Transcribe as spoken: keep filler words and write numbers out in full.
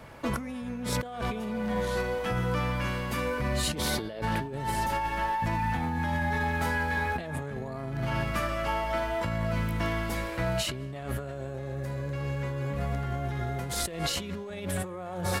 green stockings she slept with everyone. She never said she'd wait for us.